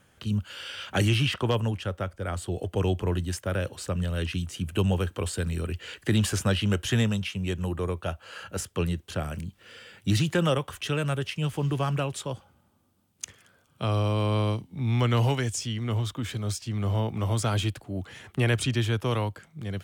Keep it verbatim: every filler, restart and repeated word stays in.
a Ježíškova vnoučata, která jsou oporou pro lidi staré, osamělé, žijící v domovech pro seniory, kterým se snažíme přinejmenším jednou do roka splnit přání. Jiří, ten rok v čele nadačního fondu vám dal co? Uh, mnoho věcí, mnoho zkušeností, mnoho, mnoho zážitků. Mně nepřijde, že je to rok. Mně